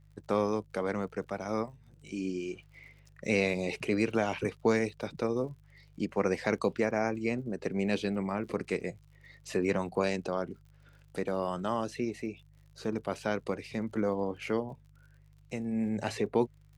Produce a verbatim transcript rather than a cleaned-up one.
todo, que haberme preparado y eh, escribir las respuestas, todo, y por dejar copiar a alguien me termina yendo mal porque se dieron cuenta o algo. Pero no, sí, sí, suele pasar. Por ejemplo, yo en hace poco